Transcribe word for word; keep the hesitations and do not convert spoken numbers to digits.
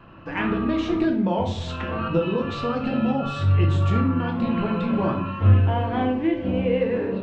And a Michigan mosque that looks like a mosque. It's June nineteen twenty-one. A hundred years